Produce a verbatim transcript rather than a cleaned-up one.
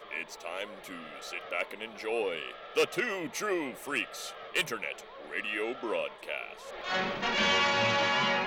It's time to sit back and enjoy the Two True Freaks Internet Radio Broadcast.